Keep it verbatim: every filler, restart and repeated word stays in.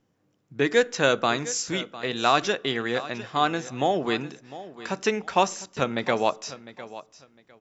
Bigger turbines sweep a larger area and harness more wind, cutting costs per megawatt.